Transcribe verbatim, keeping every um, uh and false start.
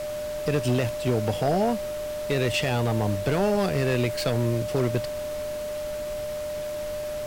Är det ett lätt jobb att ha? Är det, tjänar man bra? Är det liksom, får du betala?